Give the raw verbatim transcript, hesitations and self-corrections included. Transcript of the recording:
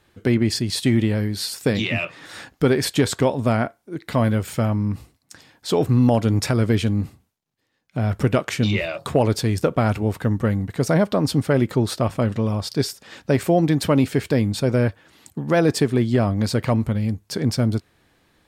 B B C Studios thing. Yeah. But it's just got that kind of um, sort of modern television uh, production yeah. qualities that Bad Wolf can bring, because they have done some fairly cool stuff over the last... This, they formed in twenty fifteen, so they're relatively young as a company in, in terms of